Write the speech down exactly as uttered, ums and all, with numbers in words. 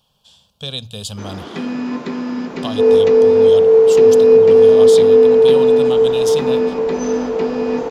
perinteisemmän taiteen puhujan suusta kuuluvia asioita, mutta joo, niin tämä menee sinne